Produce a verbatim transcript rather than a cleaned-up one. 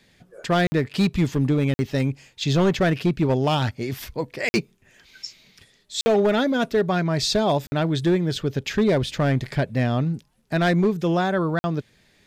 trying to keep you from doing anything. She's only trying to keep you alive, okay? So when I'm out there by myself, and I was doing this with a tree I was trying to cut down, and I moved the ladder around the